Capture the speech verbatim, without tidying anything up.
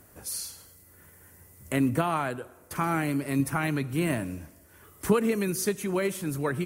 And God, time and time again, put him in situations where he